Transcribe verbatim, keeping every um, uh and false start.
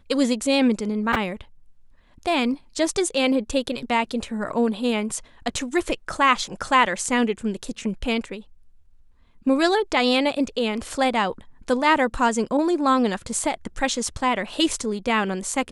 It was examined and admired. Then, just as Anne had taken it back into her own hands, a terrific clash and clatter sounded from the kitchen pantry. Marilla, Diana, and Anne fled out, the latter pausing only long enough to set the precious platter hastily down on the second